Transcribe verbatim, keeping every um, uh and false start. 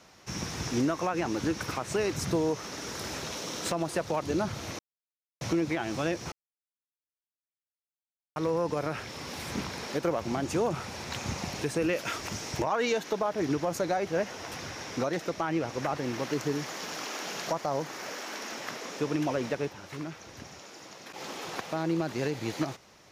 हिँड्नको लागि हाम्रो चाहिँ खासै त्यस्तो समस्या पर्दैन, किनकि हामी पनि हेलो गरेर यत्रो भएको मान्छे हो। त्यसैले घरि यस्तो बाटो हिँड्नुपर्छ गाइड है, घरि यस्तो पानी भएको बाटो हिँड्नुपर्छ। त्यसरी कता हो त्यो पनि मलाई एक्ज्याक्टै थाहा छैन। पानीमा धेरै भिज्न